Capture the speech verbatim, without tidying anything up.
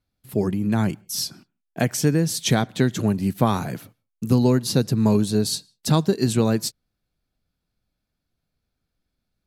forty nights. Exodus chapter twenty-five. The Lord said to Moses, "Tell the Israelites